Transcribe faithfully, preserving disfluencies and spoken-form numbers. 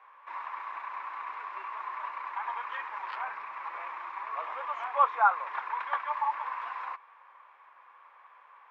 Ας μην το σηκώσει άλλο.